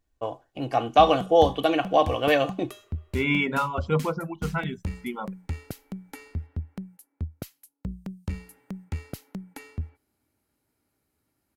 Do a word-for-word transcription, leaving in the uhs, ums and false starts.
encantado con el juego. Tú también has jugado, por lo que veo. Sí, no, yo lo jugué hace muchos años encima.